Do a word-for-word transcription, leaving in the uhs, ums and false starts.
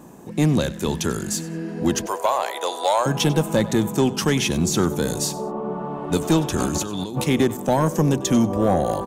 Inlet filters, which provide a large and effective filtration surface. The filters are located far from the tube wall